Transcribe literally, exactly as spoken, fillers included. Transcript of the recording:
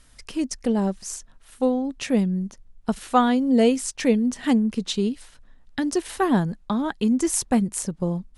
kid gloves, full trimmed, a fine lace-trimmed handkerchief, and a fan are indispensable.